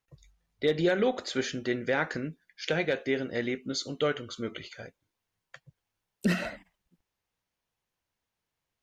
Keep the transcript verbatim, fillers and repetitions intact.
Der Dialog zwischen den Werken steigert deren Erlebnis- und Deutungsmöglichkeiten.